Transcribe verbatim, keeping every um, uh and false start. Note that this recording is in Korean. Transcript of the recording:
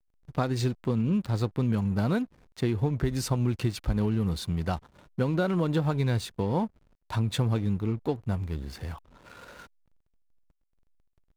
받으실 분 다섯 분 명단은 저희 홈페이지 선물 게시판에 올려놓습니다. 명단을 먼저 확인하시고 당첨 확인글을 꼭 남겨주세요.